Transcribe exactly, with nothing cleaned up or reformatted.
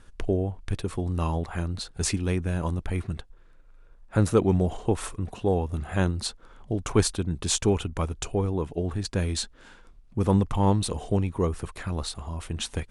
poor, pitiful, gnarled hands, as he lay there on the pavement. Hands that were more hoof and claw than hands, all twisted and distorted by the toil of all his days, with on the palms a horny growth of callus a half-inch thick.